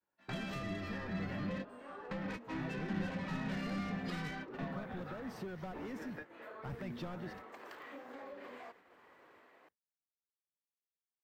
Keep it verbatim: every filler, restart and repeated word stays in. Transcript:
A couple of days here about Izzy. I think John just...